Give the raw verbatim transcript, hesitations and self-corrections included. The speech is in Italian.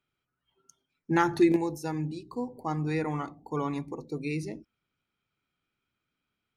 Nato in Mozambico quando era una colonia portoghese.